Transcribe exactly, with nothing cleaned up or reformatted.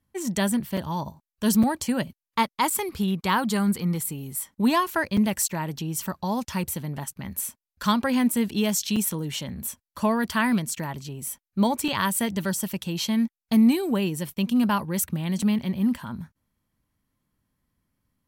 doesn't fit all. There's more to it. At S and P Dow Jones Indices, we offer index strategies for all types of investments. Comprehensive E S G solutions, core retirement strategies, multi-asset diversification, and new ways of thinking about risk management and income.